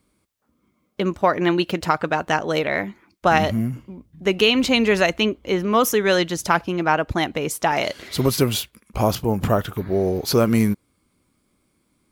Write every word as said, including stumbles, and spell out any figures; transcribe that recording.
important, and we could talk about that later. But mm-hmm. the game changers, I think, is mostly really just talking about a plant-based diet. So what's the possible and practicable? So that means